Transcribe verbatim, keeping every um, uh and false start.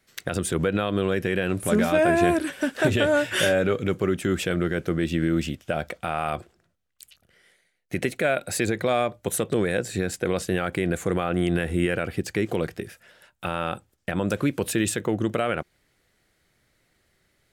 Já jsem si objednal minulý týden plagát, takže, takže do, doporučuji všem, dokud to běží, využít. Tak a ty teďka si řekla podstatnou věc, že jste vlastně nějaký neformální, nehierarchický kolektiv. A já mám takový pocit, když se kouknu právě na